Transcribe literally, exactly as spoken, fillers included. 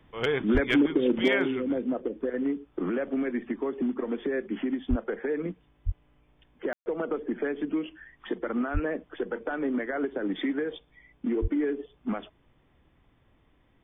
Βλέπουμε το εμπόριο μας να πεθαίνει, βλέπουμε δυστυχώς τη μικρομεσαία επιχείρηση να πεθαίνει και αυτόματα στη θέση τους ξεπερνάνε, ξεπερτάνε οι μεγάλες αλυσίδες οι οποίες μας